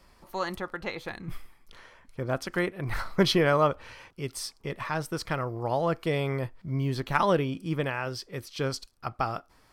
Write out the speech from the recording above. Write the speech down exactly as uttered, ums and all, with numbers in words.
full interpretation. Okay, that's a great analogy, and I love it. It's it has this kind of rollicking musicality, even as it's just about